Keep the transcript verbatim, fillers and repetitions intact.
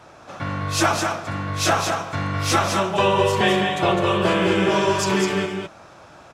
Shout, shout, shout, shout, shout, shout, balls came tumbling.